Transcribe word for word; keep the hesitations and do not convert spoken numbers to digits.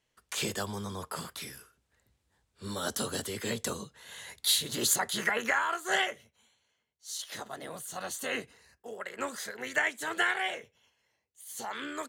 獣の高級。的がでかいと、切り裂きがいがあるぜ。屍を晒して、俺の踏み台となれ。三の